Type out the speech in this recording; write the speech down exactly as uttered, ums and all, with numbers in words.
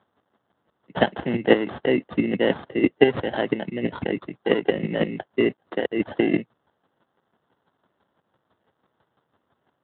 Exactly, go to university, also has an administrative building known as the O two.